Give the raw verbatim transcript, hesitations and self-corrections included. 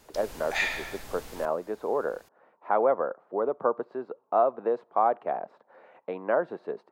as narcissistic personality disorder. However, for the purposes of this podcast, a narcissist